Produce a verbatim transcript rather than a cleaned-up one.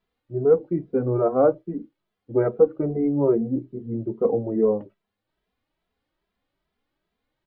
Nyuma yo kwisenura hasi ngo yafashwe n'inkongi ihinduka umuyonga.